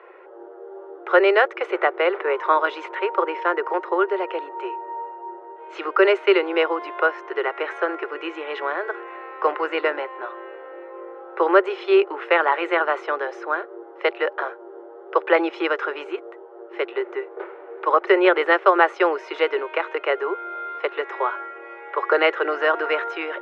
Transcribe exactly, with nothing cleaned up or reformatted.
Prenez note que cet appel peut être enregistré pour des fins de contrôle de la qualité. Si vous connaissez le numéro du poste de la personne que vous désirez joindre, composez-le maintenant. Pour modifier ou faire la réservation d'un soin, faites le un. Pour planifier votre visite, faites le deux. Pour obtenir des informations au sujet de nos cartes cadeaux, faites le trois. Pour connaître nos heures d'ouverture